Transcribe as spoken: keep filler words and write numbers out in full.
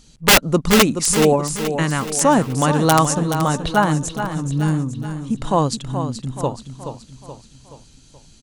But the police, or an outsider, might allow some of my plans to become known. He paused, paused, and thought.